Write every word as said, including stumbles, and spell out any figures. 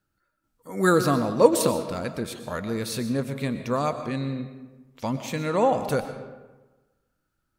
Whereas on a low-salt diet, there's hardly a significant drop in function at all. To